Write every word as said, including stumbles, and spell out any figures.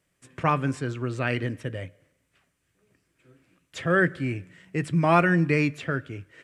provinces reside in today. Turkey. It's modern-day Turkey.